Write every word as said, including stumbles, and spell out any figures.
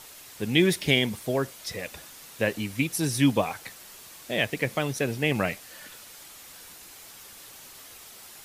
The news came before tip that Ivica Zubac, hey, I think I finally said his name right,